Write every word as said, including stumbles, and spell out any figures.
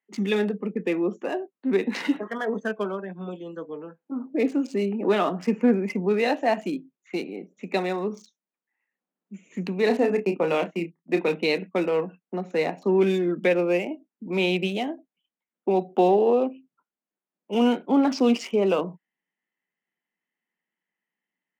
¿Simplemente porque te gusta? Ven. Porque me gusta el color, es muy lindo color. Eso sí. Bueno, si pu si pudiera ser así, si si cambiamos si tuviera ser de qué color, así, de cualquier color, no sé, azul, verde, me iría como por un un azul cielo.